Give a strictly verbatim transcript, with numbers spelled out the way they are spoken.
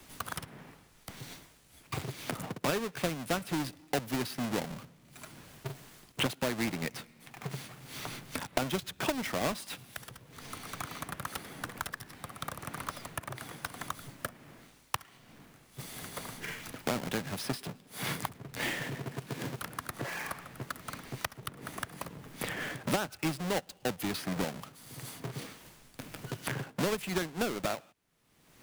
I would claim that is obviously wrong, just by reading it. And just to contrast, well, I don't have system. That is not obviously wrong. Not if you don't know about